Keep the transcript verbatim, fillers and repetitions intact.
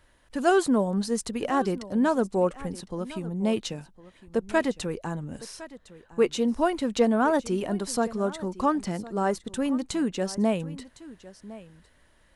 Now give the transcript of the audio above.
To those norms is to be added another broad principle of human nature, the predatory animus, which in point of generality and of psychological content lies between the two just named.